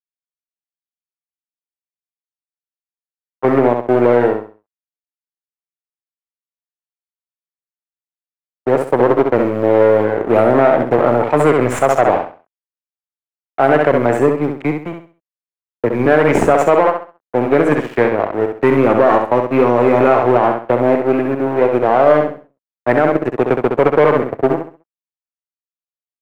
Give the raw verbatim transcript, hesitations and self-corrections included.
كل مقولة يا اسطى برضه كان يعني انا انت انا حظي كان الساعة سبعة، انا كان مزاجي وكيفي ان انا اجي الساعة سبعة وقوم نازل الشارع والدنيا بقى فاضية، يا لهوي على الجمال والهدوء يا جدعان. انا كنت كنت بتضرب من الحكومة